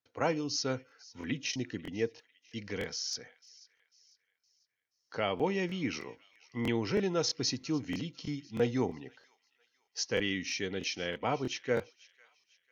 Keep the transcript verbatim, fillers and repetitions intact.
отправился в личный кабинет Игрессы. Кого я вижу? Неужели нас посетил великий наемник? Стареющая ночная бабочка